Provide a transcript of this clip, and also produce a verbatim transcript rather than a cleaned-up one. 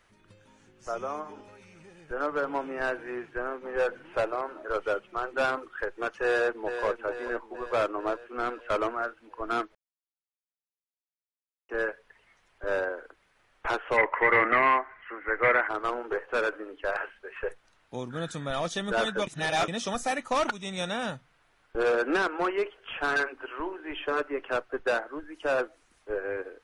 سلام جناب امامی عزیز، جناب میرزا، سلام ارادتمندم خدمت مخاطبین خوب برنامه‌تونم سلام عرض میکنم که پسا کرونا روزگار هممون بهتر از اینی که هست بشه. قربونتون برم. آقا چه میکنید با نرفتین؟ شما سر کار بودین یا نه؟ نه ما یک چند روزی شاید یک هفته ده روزی که از